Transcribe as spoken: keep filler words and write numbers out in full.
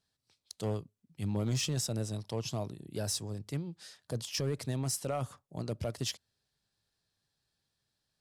To je moje mišljenje, sad ne znam točno, ali ja se vodim tim. Kad čovjek nema strah, onda praktički